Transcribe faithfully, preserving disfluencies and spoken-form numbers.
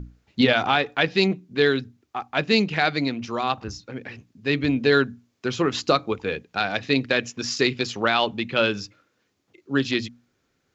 Yeah, I, I think they're I think having him drop is I mean they've been they're they're sort of stuck with it. I, I think that's the safest route because Richie, as you